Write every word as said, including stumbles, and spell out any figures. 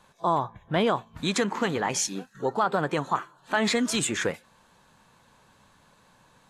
哦，没有。一阵困意来袭，我挂断了电话，翻身继续睡。